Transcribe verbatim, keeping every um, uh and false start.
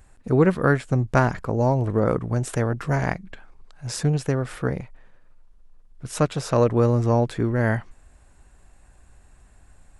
It would have urged them back along the road whence they were dragged, as soon as they were free. But such a solid will is all too rare.